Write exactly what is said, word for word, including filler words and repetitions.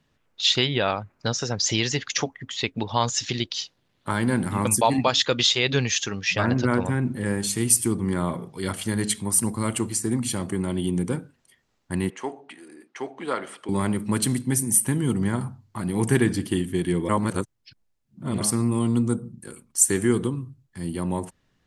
Şey ya, nasıl desem, seyir zevki çok yüksek. Bu Hansi Flick Aynen bilmiyorum, Hansi Flick. bambaşka bir şeye dönüştürmüş yani Ben takımı. zaten e, şey istiyordum ya, ya finale çıkmasını o kadar çok istedim ki Şampiyonlar Ligi'nde de. Hani çok çok güzel bir futbol. Hani maçın bitmesini istemiyorum ya. Hani o derece keyif veriyor bana. Ama Arsenal'ın oyununu da seviyordum. E, Yamal